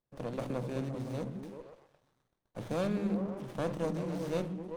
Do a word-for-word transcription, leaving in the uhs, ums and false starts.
الفترة اللي احنا فيها دي بالذات، عشان الفترة دي بالذات